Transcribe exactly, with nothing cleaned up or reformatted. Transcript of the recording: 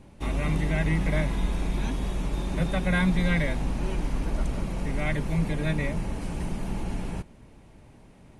आमची गाडी इकडे आहे, दत्ताकडे आमची गाडी आहे, ती गाडी पंक्चर झाली आहे.